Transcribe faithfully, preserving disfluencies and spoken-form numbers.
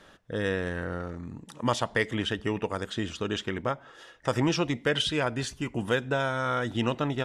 ε, μας απέκλεισε και ούτω καθεξής ιστορίες κλπ. Θα θυμίσω ότι πέρσι αντίστοιχη κουβέντα γινόταν για